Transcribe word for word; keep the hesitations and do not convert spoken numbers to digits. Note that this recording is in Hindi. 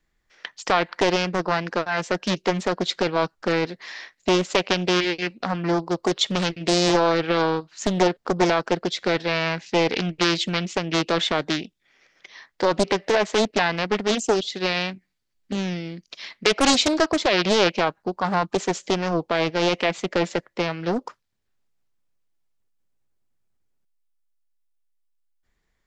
स्टार्ट करें भगवान का ऐसा कीर्तन सा कुछ करवा कर, फिर सेकेंड डे हम लोग कुछ मेहंदी और सिंगर को बुलाकर कुछ कर रहे हैं, फिर एंगेजमेंट, संगीत और शादी। तो अभी तक तो ऐसा ही प्लान है, बट वही सोच रहे हैं। हम्म। डेकोरेशन का कुछ आइडिया है क्या आपको, कहाँ पे सस्ते में हो पाएगा या कैसे कर सकते हैं हम लोग?